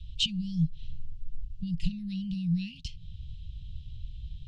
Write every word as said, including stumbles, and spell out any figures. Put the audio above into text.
She will, will come around all right?